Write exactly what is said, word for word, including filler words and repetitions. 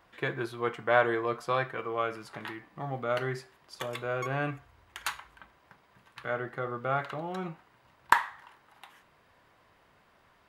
Okay, this is what your battery looks like. Otherwise, it's going to be normal batteries. Slide that in. Battery cover back on.